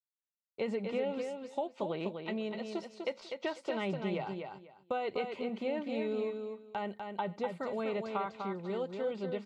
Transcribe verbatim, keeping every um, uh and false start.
is it gives, it gives hopefully, hopefully, I mean, I mean it's, just, it's just it's just an idea, idea. But, but it can, it can give, give you an, an, a different, a different way to talk to your realtors, a different